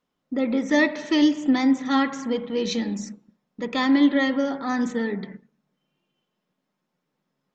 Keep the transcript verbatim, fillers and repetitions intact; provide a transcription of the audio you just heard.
The desert fills men's hearts with visions, the camel driver answered.